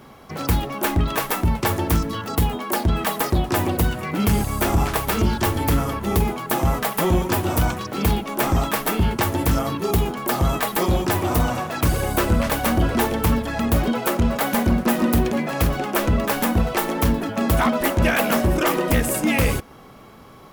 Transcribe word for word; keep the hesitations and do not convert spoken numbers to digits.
Capitaine Franck Kessié.